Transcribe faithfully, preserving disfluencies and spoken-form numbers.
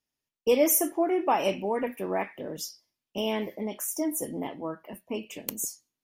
It is supported by a board of directors and an extensive network of patrons.